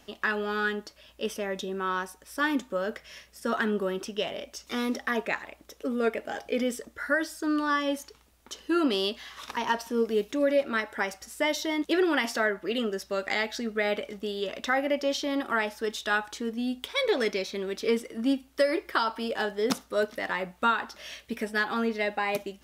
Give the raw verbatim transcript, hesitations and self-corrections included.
I want a Sarah J Maas signed book, so I'm going to get it. And I got it. Look at that. It is personalized to me. I absolutely adored it. My prized possession. Even when I started reading this book, I actually read the Target edition, or I switched off to the Kindle edition, which is the third copy of this book that I bought, because not only did I buy the